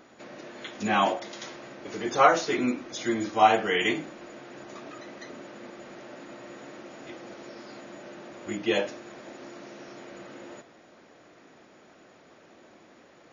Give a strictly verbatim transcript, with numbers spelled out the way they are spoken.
Now, if the guitar string is vibrating, we get